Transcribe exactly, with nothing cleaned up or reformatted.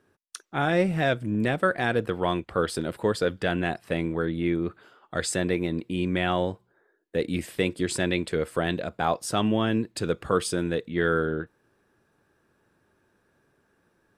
I have never added the wrong person. Of course, I've done that thing where you are sending an email that you think you're sending to a friend about someone to the person that you're